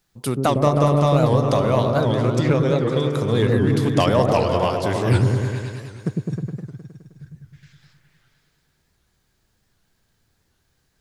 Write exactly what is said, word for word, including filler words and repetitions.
就当当当当两个导药，那你说地上那个坑可能也是人涂导药导的吧？就是。